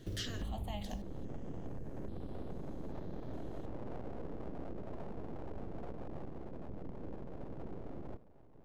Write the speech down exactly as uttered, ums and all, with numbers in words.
ค่ะเข้าใจค่ะ